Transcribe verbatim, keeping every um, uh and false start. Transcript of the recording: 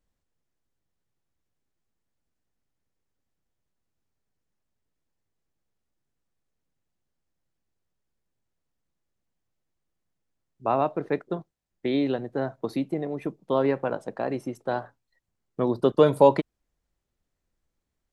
Va, va, perfecto. Sí, la neta, pues sí, tiene mucho todavía para sacar y sí está. Me gustó tu enfoque.